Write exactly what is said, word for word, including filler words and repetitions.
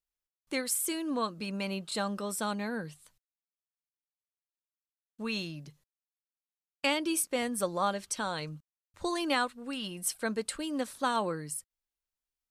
There soon won't be many jungles on Earth. Weed. Andy spends a lot of time pulling out weeds from between the flowers.